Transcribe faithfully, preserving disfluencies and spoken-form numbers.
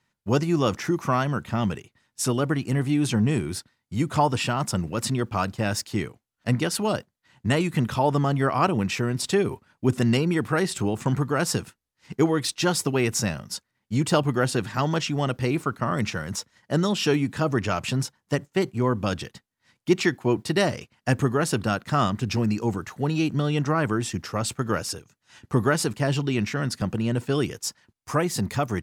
Whether you love true crime or comedy, celebrity interviews or news, you call the shots on what's in your podcast queue. And guess what? Now you can call them on your auto insurance too with the Name Your Price tool from Progressive. It works just the way it sounds. You tell Progressive how much you want to pay for car insurance, and they'll show you coverage options that fit your budget. Get your quote today at Progressive dot com to join the over twenty-eight million drivers who trust Progressive. Progressive Casualty Insurance Company and Affiliates. Price and coverage.